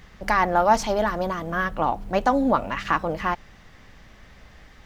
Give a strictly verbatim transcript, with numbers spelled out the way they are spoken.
กันแล้วก็ใช้เวลาไม่นานมากหรอกไม่ต้องห่วงนะคะคนไข้